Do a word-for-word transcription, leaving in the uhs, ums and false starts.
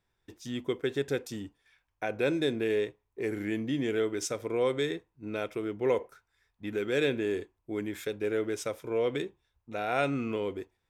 ciiko pece tati adande nde e rendini rewɓe safroɓe natoɓe bloc ɗiɗaɓere nde woni fedde rewɓe safroɓe ɗannoɓe